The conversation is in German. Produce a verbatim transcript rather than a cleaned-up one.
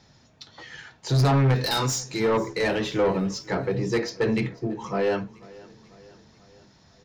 Zusammen mit Ernst Georg Erich Lorenz gab er die sechsbändige Buchreihe